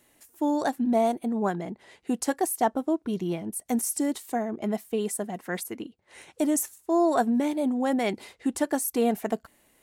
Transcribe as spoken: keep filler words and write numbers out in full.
full of men and women who took a step of obedience and stood firm in the face of adversity. It is full of men and women who took a stand for the